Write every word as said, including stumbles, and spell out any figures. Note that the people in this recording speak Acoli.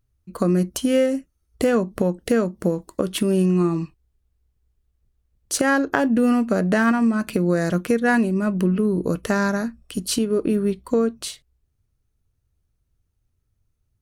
kome tye te opok te opok ocung i ngom. Cal adunu pa dano ma kiwero ki rangi ma bulu otara kicibo i wi koc.